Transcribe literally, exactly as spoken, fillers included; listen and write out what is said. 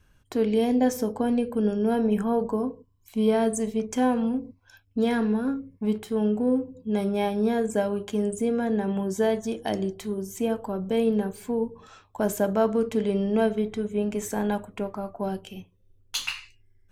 Tulienda sokoni kununua mihogo, viazi vitamu, nyama, vitunguu na nyanya za wiki nzima, na muuzaji alituuzia kwa bei nafuu kwa sababu tulinunua vitu vingi sana kutoka kwake.